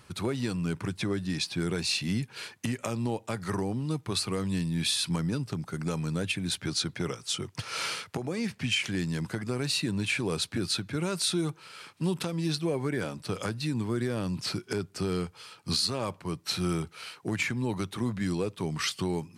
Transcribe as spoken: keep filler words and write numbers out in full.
Это военное противодействие России, и оно огромно по сравнению с моментом, когда мы начали спецоперацию. По моим впечатлениям, когда Россия начала спецоперацию, ну, там есть два варианта. Один вариант – это Запад очень много трубил о том, что